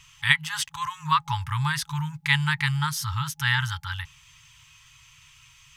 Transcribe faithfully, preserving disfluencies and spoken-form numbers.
Adjust करूंक वा compromise करूंक केन्ना केन्ना सहज तयार जाताले.